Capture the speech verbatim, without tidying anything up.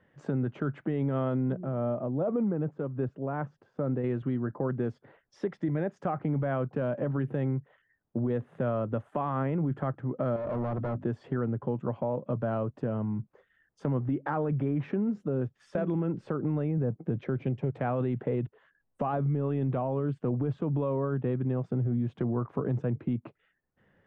And the church being on uh, eleven minutes of this last Sunday as we record this, sixty minutes, talking about uh, everything with uh, the fine. We've talked uh, a lot about this here in the Cultural Hall, about um, some of the allegations, the settlement, certainly, that the church in totality paid five million dollars. The whistleblower, David Nielsen, who used to work for Ensign Peak,